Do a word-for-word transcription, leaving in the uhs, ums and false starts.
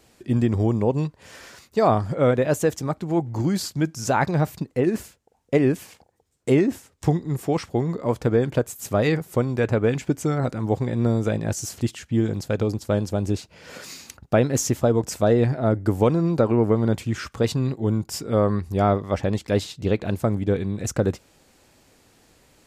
in den hohen Norden. Ja, äh, der erste F C Magdeburg grüßt mit sagenhaften elf, elf, elf Punkten Vorsprung auf Tabellenplatz zwei von der Tabellenspitze, hat am Wochenende sein erstes Pflichtspiel in zweitausendzweiundzwanzig beim S C Freiburg zwei äh, gewonnen. Darüber wollen wir natürlich sprechen und ähm, ja, wahrscheinlich gleich direkt anfangen, wieder in eskalativ